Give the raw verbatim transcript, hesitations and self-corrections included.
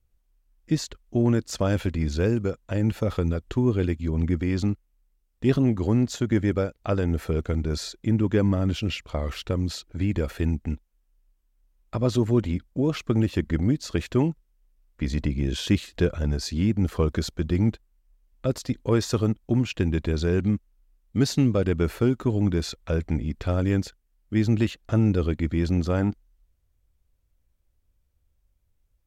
ist ohne Zweifel dieselbe einfache Naturreligion gewesen, deren Grundzüge wir bei allen Völkern des indogermanischen Sprachstamms wiederfinden. Aber sowohl die ursprüngliche Gemütsrichtung, wie sie die Geschichte eines jeden Volkes bedingt, als die äußeren Umstände derselben müssen bei der Bevölkerung des alten Italiens wesentlich andere gewesen sein,